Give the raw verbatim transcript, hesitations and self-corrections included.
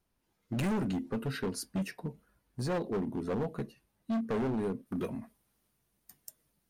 Георгий потушил спичку, взял Ольгу за локоть и повел ее к дому.